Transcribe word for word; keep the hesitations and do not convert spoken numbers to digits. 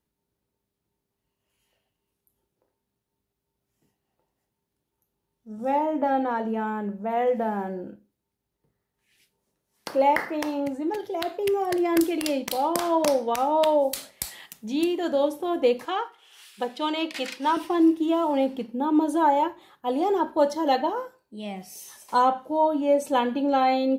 Well done, Aliyan. Well done. Clapping जिमल, clapping Aliyan के लिए। Wow wow जी। तो दोस्तों देखा बच्चों ने कितना फन किया, उन्हें कितना मज़ा आया। आलियान आपको अच्छा लगा? Yes yes. आपको ये स्लैंटिंग लाइन,